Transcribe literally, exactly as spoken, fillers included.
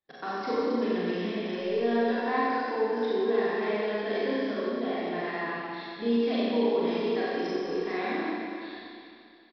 Ở chỗ của mình là mình hay thấy, ơ, các bác, các cô, các chú là hay, ơ, dậy rất sớm để mà đi chạy bộ này, đi tập thể dục buổi sáng á.